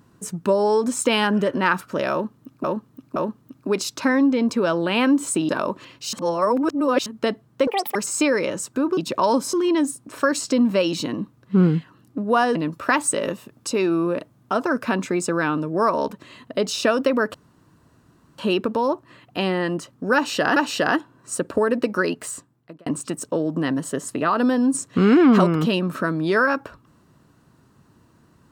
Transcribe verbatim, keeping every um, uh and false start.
this bold stand at Nafplio, oh, oh, which turned into a land siege. So that the were serious. Booble also Lena's first invasion hmm. was impressive to other countries around the world. It showed they were capable, and Russia, Russia supported the Greeks against its old nemesis, the Ottomans. Mm. Help came from Europe.